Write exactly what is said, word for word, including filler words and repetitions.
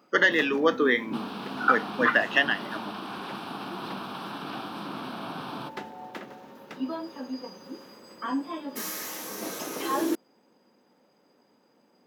ก็ได้เรียนรู้ว่าตัวเองเปิดเปิดแตกแค่ไหนครับ이번 경기장은 안타역입니다. 다음